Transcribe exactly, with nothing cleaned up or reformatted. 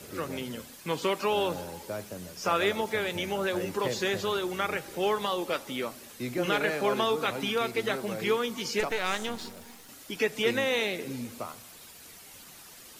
nuestros niños. Nosotros sabemos que venimos de un proceso de una reforma educativa, una reforma educativa que ya cumplió veintisiete años y que tiene